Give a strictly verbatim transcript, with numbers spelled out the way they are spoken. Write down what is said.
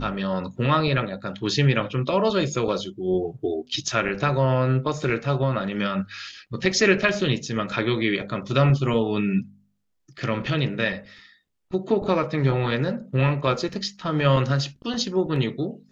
가면 공항이랑 약간 도심이랑 좀 떨어져 있어가지고 뭐 기차를 타건 버스를 타건 아니면 뭐 택시를 탈 수는 있지만 가격이 약간 부담스러운 그런 편인데 후쿠오카 같은 경우에는 공항까지 택시 타면 한 십 분, 십오 분이고